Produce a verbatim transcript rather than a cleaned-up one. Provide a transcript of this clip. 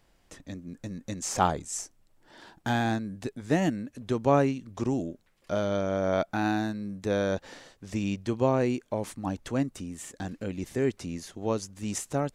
in, in, in size. And then Dubai grew, uh, and uh, the Dubai of my twenties and early thirties was the start